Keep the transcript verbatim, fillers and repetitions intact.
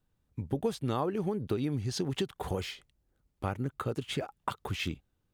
بہٕ گوس ناولہِ ہُند دوٚیم حصہٕ وُچھِتھ خوش ۔ پرنہٕ خٲطرٕ چھےٚ اکھ خوشی ۔